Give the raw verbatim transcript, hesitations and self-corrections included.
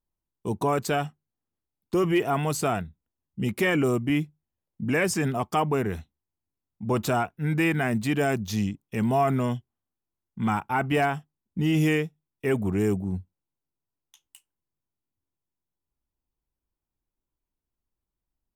Okocha, Toby Amusan, Mikel Obi, Blessing Okagbere bụcha ndị Naịjirịa ji eme ọnụ ma abịa n'ihe egwuregwu.